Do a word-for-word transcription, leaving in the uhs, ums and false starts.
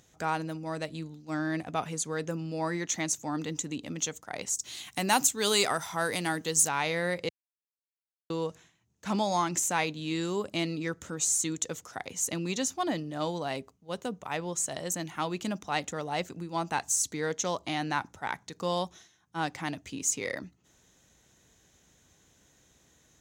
God, and the more that you learn about his word, the more you're transformed into the image of Christ. And that's really our heart and our desire, is to come alongside you in your pursuit of Christ. And we just want to know like what the Bible says and how we can apply it to our life. We want that spiritual and that practical uh, kind of piece here.